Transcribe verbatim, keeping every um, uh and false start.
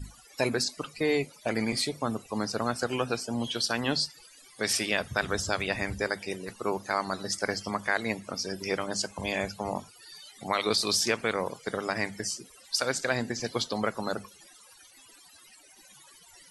Tal vez porque al inicio, cuando comenzaron a hacerlos hace muchos años, pues sí, ya tal vez había gente a la que le provocaba malestar estomacal y entonces dijeron esa comida es como, como algo sucia, pero, pero la gente, sabes que la gente se acostumbra a comer